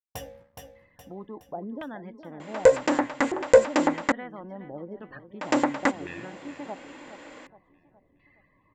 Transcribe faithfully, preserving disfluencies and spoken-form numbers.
모두 완전한 해체를 해야 된다. 지금 이 틀에서는 머리도 바뀌지 않는다. 이런 시세가